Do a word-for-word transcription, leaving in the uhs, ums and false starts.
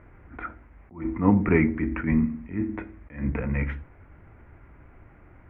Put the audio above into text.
with no break between it and the next